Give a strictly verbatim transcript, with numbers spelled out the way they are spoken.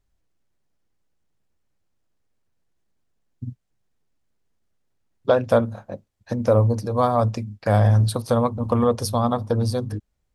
لا انت انت لو قلت لي بقى هوديك، يعني شفت الاماكن كلها اللي بتسمع عنها في التلفزيون دي؟